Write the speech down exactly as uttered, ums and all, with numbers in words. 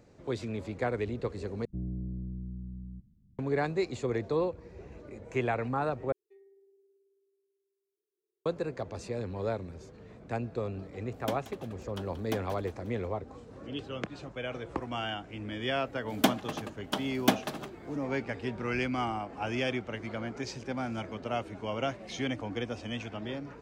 Puede significar delitos que se cometen muy grandes y sobre todo que la Armada pueda tener capacidades modernas, tanto en, en esta base como son los medios navales también, los barcos. Ministro, ¿empieza a operar de forma inmediata? ¿Con cuántos efectivos? Uno ve que aquí el problema a diario prácticamente es el tema del narcotráfico. ¿Habrá acciones concretas en ello también?